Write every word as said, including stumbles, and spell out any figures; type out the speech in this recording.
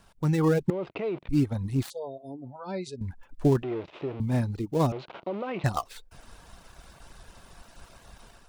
When they were at North Cape, even, he saw on the horizon, poor dear thin man that he was, a lighthouse.